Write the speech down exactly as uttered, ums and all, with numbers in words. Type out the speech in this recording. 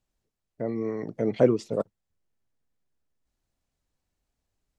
كان كان حلو الصراحة.